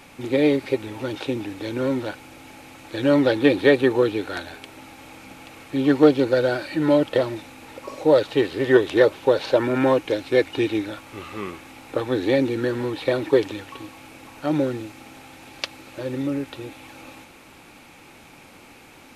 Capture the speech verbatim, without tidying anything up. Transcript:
이게 개들과 친구 되는가 되는가 이제 제지 고지 가라 이제 고지 가라 이모탕 코아스 시리오시아 포사 모모타 제티리가 바보 젠디 메모 상괴되었지 아모니 아니 모르티